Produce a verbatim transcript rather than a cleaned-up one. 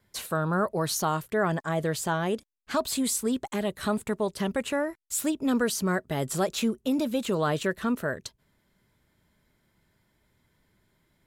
Firmer or softer on either side? Helps you sleep at a comfortable temperature? Sleep Number Smart Beds let you individualize your comfort.